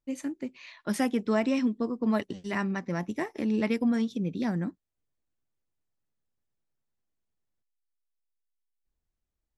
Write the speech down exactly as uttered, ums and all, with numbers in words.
Interesante. O sea que tu área es un poco como la matemática, el área como de ingeniería, ¿o no?